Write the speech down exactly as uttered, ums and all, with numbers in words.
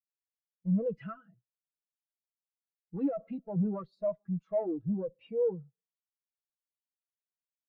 in any time. We are people who are self-controlled, who are pure.